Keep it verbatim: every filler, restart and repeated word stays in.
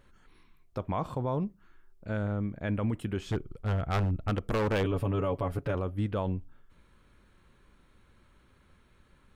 Dat mag gewoon. Um, en dan moet je dus uh, aan, aan de ProRailer van Europa vertellen wie dan